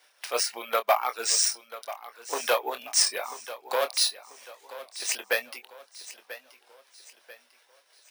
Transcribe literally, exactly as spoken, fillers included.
was Wunderbares unter uns, ja. Gott ist lebendig.